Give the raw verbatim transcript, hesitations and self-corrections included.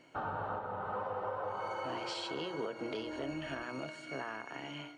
Why, she wouldn't even harm a fly.